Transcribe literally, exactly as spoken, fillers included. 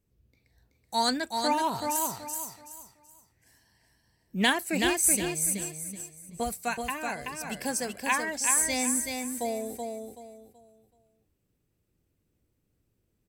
On the cross. On the cross. Not for Not his sins, sins, but for but ours, for because of because our, of our sinful